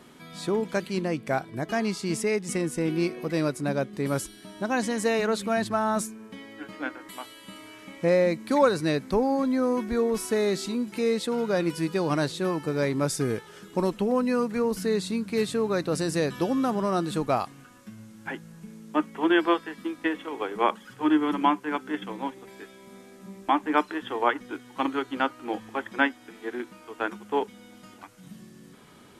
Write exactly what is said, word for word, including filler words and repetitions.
消化器内科中西誠二先生にお電話つながっています。中西先生、よろしくお願いします。よろしくお願いします。えー、今日はですね、糖尿病性神経障害についてお話を伺います。この糖尿病性神経障害とは先生、どんなものなんでしょうか。はい、まず糖尿病性神経障害は糖尿病の慢性合併症の一つです。慢性合併症はいつ他の病気になってもおかしくないと言える状態のことを言います。